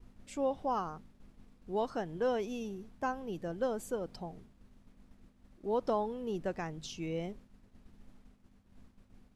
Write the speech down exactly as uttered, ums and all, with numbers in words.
说话，我很乐意当你的垃圾桶。我懂你的感觉。